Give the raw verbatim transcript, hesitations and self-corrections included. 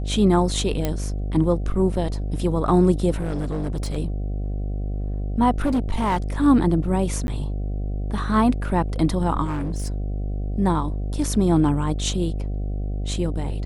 She knows she is, and will prove it if you will only give her a little liberty. My pretty pet, come and embrace me. The hind crept into her arms. Now, kiss me on my right cheek. She obeyed.